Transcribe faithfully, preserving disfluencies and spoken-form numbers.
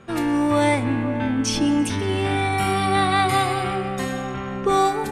问青天。